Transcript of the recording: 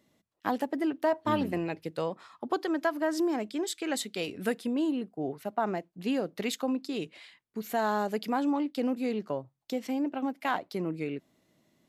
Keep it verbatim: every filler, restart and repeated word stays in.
Αλλά τα πέντε λεπτά πάλι mm. δεν είναι αρκετό. Οπότε μετά βγάζεις μια ανακοίνωση και λες: OK, δοκιμή υλικού. Θα πάμε δύο-τρεις κομικοί που θα δοκιμάζουμε όλοι καινούριο υλικό. Και θα είναι πραγματικά καινούριο υλικό.